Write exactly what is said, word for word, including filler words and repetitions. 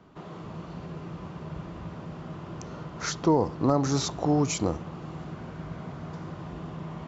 что нам же скучно